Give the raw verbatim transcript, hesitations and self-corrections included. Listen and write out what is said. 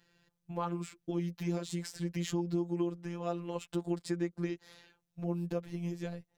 মানুষ ঐতিহাসিক স্মৃতিসৌধগুলোর দেওয়াল নষ্ট করছে দেখলে মনটা ভেঙে যায়।